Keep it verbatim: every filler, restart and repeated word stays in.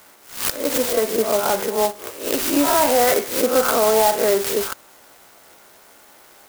This is so super comfortable. Excuse my hair, it's super curly after it's just